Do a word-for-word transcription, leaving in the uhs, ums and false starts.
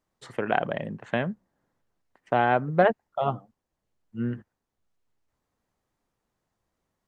في الرقبه يعني، انت فاهم. فبس اه. مم.